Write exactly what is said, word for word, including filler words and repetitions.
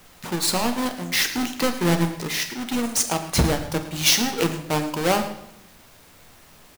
Posaune und spielte während des Studiums am Theater Bijou in Bangor.